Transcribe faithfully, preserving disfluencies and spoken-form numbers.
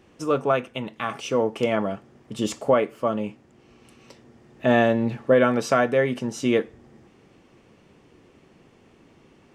look like an actual camera, which is quite funny. And right on the side there, you can see it